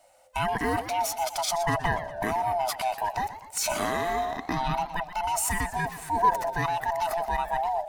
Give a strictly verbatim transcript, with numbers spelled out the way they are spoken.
एउटा देश स्टेसनबाट बाहिर निस्केको त छ्या, एउटापट्टि नै सानो फोहोर थुपारेको देख्नु पर्यो भने